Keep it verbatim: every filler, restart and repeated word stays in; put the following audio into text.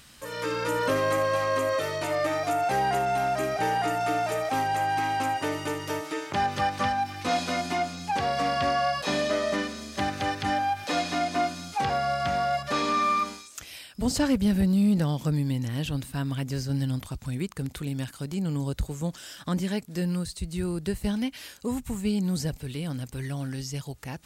Bonsoir et bienvenue dans Remue Ménage, Ondes Femmes, Radio Zone quatre-vingt-treize point huit. Comme tous les mercredis, nous nous retrouvons en direct de nos studios de Ferney, où vous pouvez nous appeler en appelant le zéro quatre